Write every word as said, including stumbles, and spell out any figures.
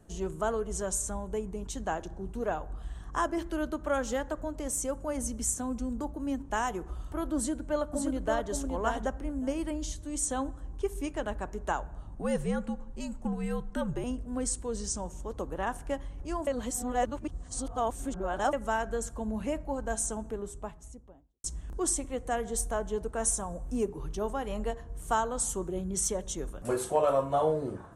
de valorização da identidade cultural. A abertura do projeto aconteceu com a exibição de um documentário produzido pela comunidade escolar da primeira instituição que fica na capital. O evento incluiu também uma exposição fotográfica e um levadas como recordação pelos participantes. O secretário de Estado de Educação, Igor de Alvarenga, fala sobre a iniciativa. Uma escola ela não